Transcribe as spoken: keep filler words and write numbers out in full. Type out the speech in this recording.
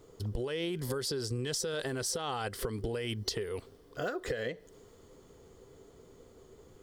Blade versus Nissa and Assad from Blade two. Okay.